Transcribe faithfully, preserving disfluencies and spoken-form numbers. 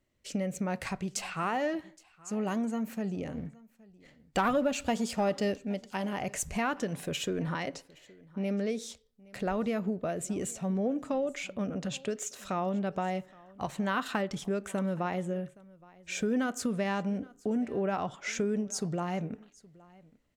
ich nenne es mal Kapital, so langsam verlieren? Darüber spreche ich heute mit einer Expertin für Schönheit, nämlich Claudia Huber. Sie ist Hormoncoach und unterstützt Frauen dabei, auf nachhaltig wirksame Weise schöner zu werden und oder auch schön zu bleiben.